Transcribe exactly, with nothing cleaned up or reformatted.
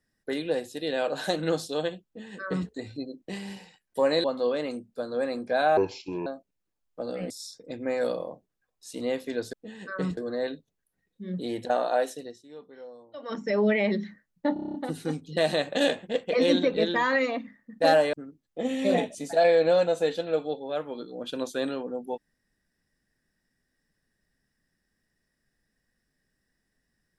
Películas de serie, la verdad, no soy. Ah, Este, poner cuando ven en, cuando ven en casa, cuando sí. es, es medio cinéfilo, Ah, según él. mm. Y ta, a veces le sigo, pero Como según él. Él dice él, que él, sabe. claro, yo- Claro. si sabe o no, no sé, yo no lo puedo jugar porque como yo no sé, no, no puedo.